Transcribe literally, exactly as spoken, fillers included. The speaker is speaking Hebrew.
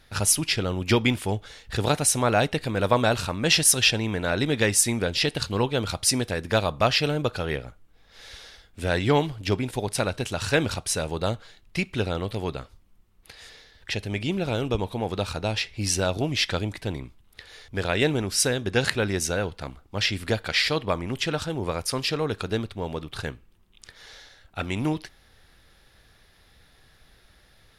החסות שלנו, ג'וב אינפו, חברת השמה להייטק המלווה מעל חמש עשרה שנים מנהלים מגייסים ואנשי טכנולוגיה מחפשים את האתגר הבא שלהם בקריירה. והיום, ג'וב אינפו רוצה לתת לכם מחפשי עבודה טיפ לרעיונות עבודה. כשאתם מגיעים לרעיון במקום עבודה חדש, היזהרו משקרים קטנים. מראיין מנוסה בדרך כלל יזהה אותם, מה שיפגע קשות באמינות שלכם וברצון שלו לקדם את מועמדותכם. אמינות